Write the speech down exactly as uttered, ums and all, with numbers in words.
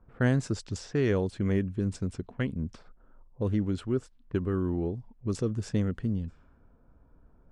Francis de Sales, who made Vincent's acquaintance while he was with de Bérulle, was of the same opinion.